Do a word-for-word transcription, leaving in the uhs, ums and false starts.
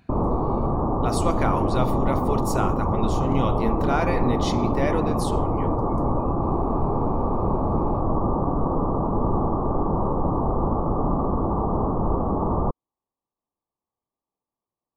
La sua causa fu rafforzata quando sognò di entrare nel cimitero del sogno.